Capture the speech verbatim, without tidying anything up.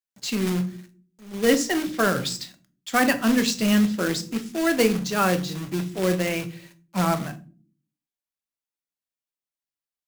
to listen first, try to understand first before they judge and before they um,